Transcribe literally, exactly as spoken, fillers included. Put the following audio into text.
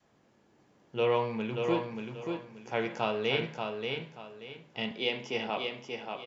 Lorong Melukut, Karikal Lane and A M K Hub.